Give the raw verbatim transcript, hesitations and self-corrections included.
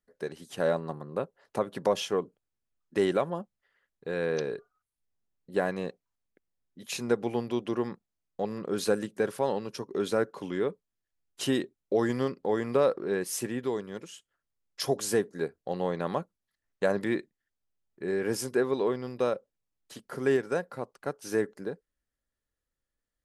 hikaye anlamında. Tabii ki başrol değil ama e, yani içinde bulunduğu durum, onun özellikleri falan onu çok özel kılıyor. Ki oyunun oyunda e, Ciri'yi de oynuyoruz. Çok zevkli onu oynamak. Yani bir e, Resident Evil oyunundaki Claire'den kat kat zevkli.